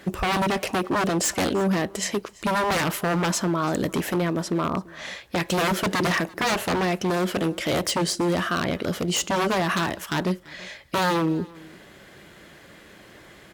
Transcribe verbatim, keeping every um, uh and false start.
Jeg prøver lidt at knække ud den skal nu her. Det skal ikke blive med at forme mig så meget, eller definere mig så meget. Jeg er glad for det, det har gjort for mig. Jeg er glad for den kreative side, jeg har. Jeg er glad for de styrker, jeg har fra det. Øhm,